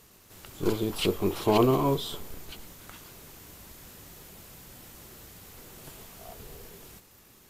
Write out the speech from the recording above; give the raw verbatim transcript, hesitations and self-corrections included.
So sieht sie von vorne aus.